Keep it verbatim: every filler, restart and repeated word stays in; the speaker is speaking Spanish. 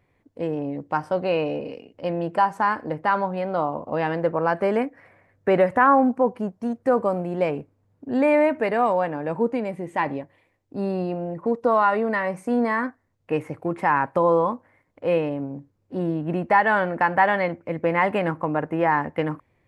Eh, pasó que en mi casa lo estábamos viendo, obviamente por la tele, pero estaba un poquitito con delay. Leve, pero bueno, lo justo y necesario. Y mm, justo había una vecina que se escucha todo, em, y gritaron, cantaron el, el penal que nos convertía, que nos